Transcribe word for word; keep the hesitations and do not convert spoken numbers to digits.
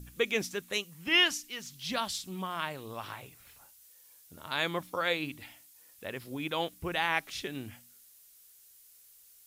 begins to think, this is just my life. And I am afraid that if we don't put action